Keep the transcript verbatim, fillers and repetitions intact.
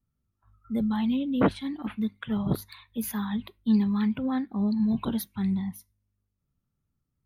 The binary division of the clause results in a one-to-one or more correspondence.